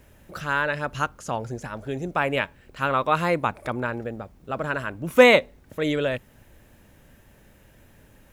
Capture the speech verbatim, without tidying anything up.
ลูกค้านะครับพัก สองถึงสาม คืนขึ้นไปเนี่ยทางเราก็ให้บัตรกำนันเป็นแบบรับประทานอาหารบุฟเฟ่ฟรีไปเลย